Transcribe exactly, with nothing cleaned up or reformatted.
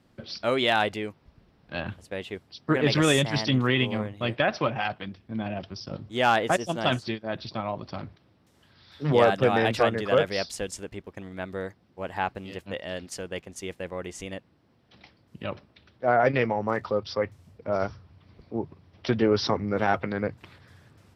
Oh yeah, I do. Yeah, that's very true. It's, it's really interesting reading them. Like that's what happened in that episode. Yeah, it's, I it's sometimes nice. do that, just not all the time. What, yeah, no, I, I try and do that clips? every episode so that people can remember what happened yeah. if they, and so they can see if they've already seen it. Yep. Uh, I name all my clips like uh, to do with something that happened in it.